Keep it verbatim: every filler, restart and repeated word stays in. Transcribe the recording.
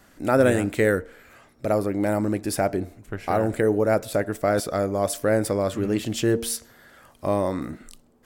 Not that yeah. I didn't care, but I was like, man, I'm going to make this happen. For sure. I don't care what I have to sacrifice. I lost friends. I lost mm-hmm. relationships. Um,